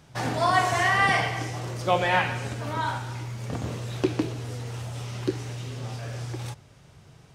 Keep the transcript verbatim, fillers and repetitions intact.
Let's go, Matt.